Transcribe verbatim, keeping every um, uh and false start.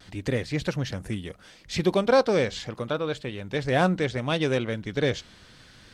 veintitrés. Y esto es muy sencillo. Si tu contrato es, el contrato de este oyente, es de antes de mayo del veintitrés,